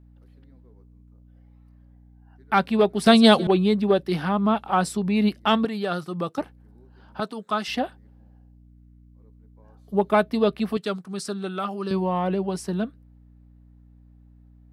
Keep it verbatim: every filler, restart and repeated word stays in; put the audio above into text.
akiwakusanya wenyeji wa Tihama asubiri amri ya Hazrat Bakar. Hazrat Ukasha wakati wa kifo cha Mtume sallallahu alaihi wa alihi wasallam